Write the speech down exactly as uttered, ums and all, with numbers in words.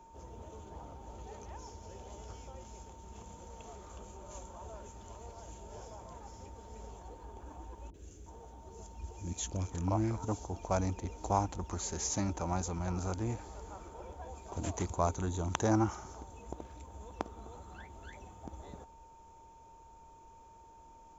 vinte e quatro metros por quarenta e quatro por sessenta, mais ou menos ali. quarenta e quatro de antena.